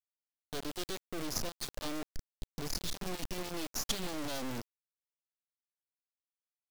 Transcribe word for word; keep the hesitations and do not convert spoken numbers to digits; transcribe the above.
dedicated to research and decision making in extreme environments.